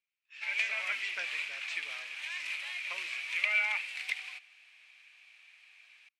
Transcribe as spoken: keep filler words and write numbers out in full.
So I'm spending that two hours posing.